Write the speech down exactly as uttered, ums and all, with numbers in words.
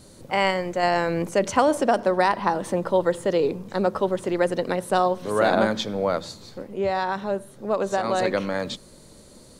And um, so tell us about the Rat House in Culver City. I'm a Culver City resident myself. The so. Rat Mansion West. Yeah, how's, what was Sounds that like? Sounds like a mansion.